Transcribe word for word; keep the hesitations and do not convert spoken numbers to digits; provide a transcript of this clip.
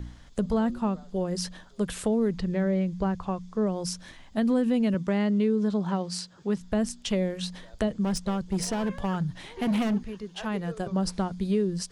The Blackhawk boys looked forward to marrying Blackhawk girls and living in a brand new little house with best chairs that must not be sat upon and hand-painted china that must not be used.